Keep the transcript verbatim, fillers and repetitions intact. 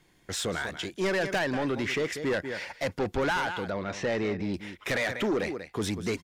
personaggi. In realtà il mondo di Shakespeare è popolato da una serie di creature cosiddette